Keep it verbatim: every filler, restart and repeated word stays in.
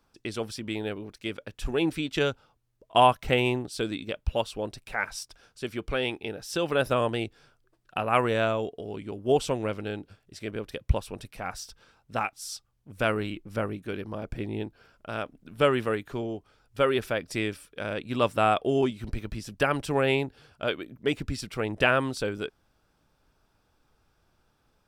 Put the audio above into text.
is obviously being able to give a terrain feature, Arcane, so that you get plus one to cast. So if you're playing in a Sylvaneth army, Alarielle or your Warsong Revenant is going to be able to get plus one to cast. That's very, very good in my opinion. Uh, very, very cool. Very effective. Uh, you love that. Or you can pick a piece of dam terrain, uh, make a piece of terrain dam so that